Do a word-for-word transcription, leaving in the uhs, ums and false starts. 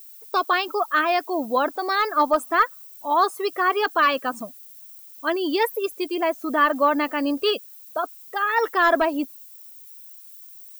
तपाईँको आयको वर्तमान अवस्था अस्वीकार्य पाएका छौँ अनि यस स्थितिलाई सुधार गर्नका निम्ति तत्काल कारबाही